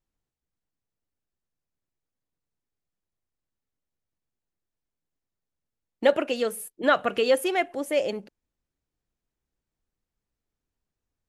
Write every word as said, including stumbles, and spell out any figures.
No, porque yo, s- no, porque yo sí me puse en